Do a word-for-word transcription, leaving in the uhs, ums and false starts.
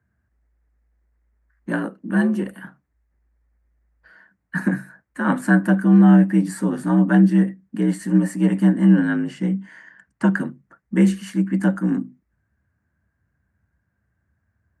Ya bence tamam, sen takımın A V P'cisi olursun ama bence geliştirilmesi gereken en önemli şey takım. Beş kişilik bir takım